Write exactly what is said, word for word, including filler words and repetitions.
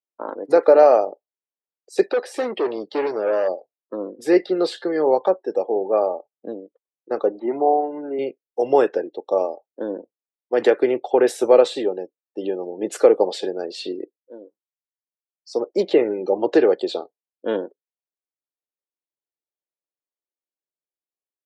だから、せっかく選挙に行けるなら、うん、税金の仕組みを分かってた方が、うん、なんか疑問に思えたりとか、うん、まあ逆にこれ素晴らしいよねっていうのも見つかるかもしれないし、うん、その意見が持てるわけじゃん。うん。